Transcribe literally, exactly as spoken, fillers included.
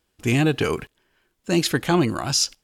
The antidote. Thanks for coming, Russ.